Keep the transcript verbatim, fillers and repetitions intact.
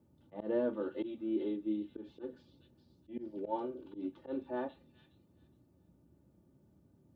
Adev, or A D A V Fish six, you've won the ten pack